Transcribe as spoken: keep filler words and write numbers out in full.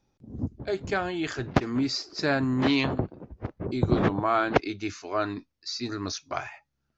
Akka i ixeddem i ssetta-nni n yigeḍman i d-iffɣen si lmesbeḥ.